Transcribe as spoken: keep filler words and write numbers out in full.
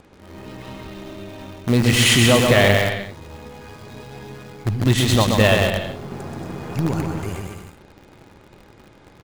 Means she's okay. At least she's not dead. You are dead.